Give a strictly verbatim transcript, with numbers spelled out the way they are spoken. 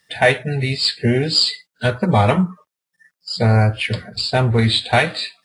tighten these screws at the bottom so that your assembly is tight.